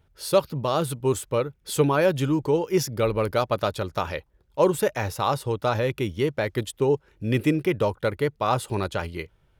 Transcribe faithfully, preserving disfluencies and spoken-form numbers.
سخت باز پرس پر، سومایاجلو کو اس گڑبڑ کا پتہ چلتا ہے اور اسے احساس ہوتا ہے کہ یہ پیکیج تو نتن کے ڈاکٹر کے پاس ہونا چاہیے۔